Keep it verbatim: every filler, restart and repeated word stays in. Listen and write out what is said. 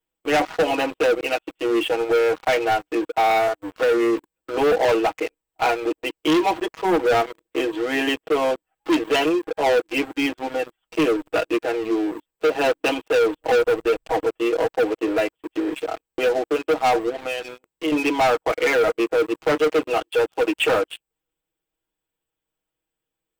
we have found themselves in a situation where finances are very low or lacking. And the aim of the program is really to present or give these women skills that they can use to help themselves out of their poverty or poverty-like situation. We are hoping to have women in the Marikwa area because the project is not just for the church.